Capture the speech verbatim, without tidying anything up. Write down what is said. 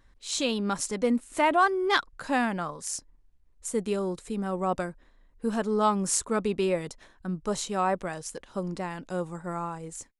"She must have been fed on nut kernels," said the old female robber, who had a long scrubby beard and bushy eyebrows that hung down over her eyes.